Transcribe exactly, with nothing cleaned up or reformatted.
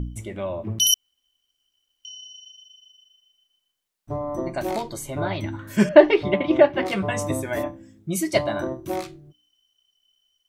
ですけど、なんかコート狭いな。左側だけマジで狭いな。ミスっちゃったな。